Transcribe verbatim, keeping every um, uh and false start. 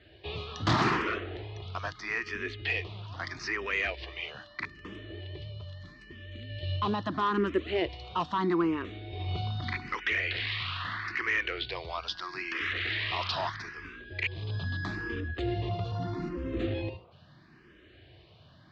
I'm at the edge of this pit. I can see a way out from here. I'm at the bottom of the pit. I'll find a way out. Okay. The commandos don't want us to leave. I'll talk to them.